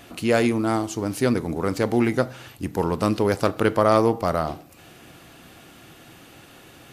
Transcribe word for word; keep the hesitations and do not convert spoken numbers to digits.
Aquí hay una subvención de concurrencia pública y por lo tanto voy a estar preparado para...